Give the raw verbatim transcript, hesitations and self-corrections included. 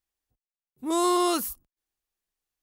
ムース